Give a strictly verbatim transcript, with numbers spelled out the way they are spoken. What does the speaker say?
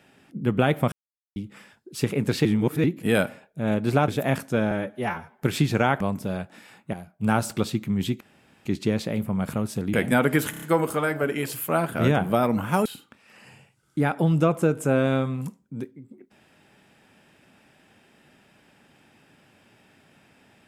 er blijkt van die zich interesseert in muziek. Ja. Uh, dus laten ze echt uh, ja, precies raken. Want uh, ja, naast klassieke muziek is jazz een van mijn grootste liefdes. Kijk, nou, dan komen we gelijk bij de eerste vraag uit. Ja. Waarom house? Ja, omdat het... Um, de,